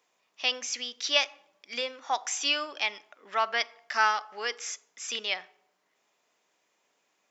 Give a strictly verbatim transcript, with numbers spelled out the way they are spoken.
Heng Swee Keat, Lim Hock Siew and Robet Carr Woods Senior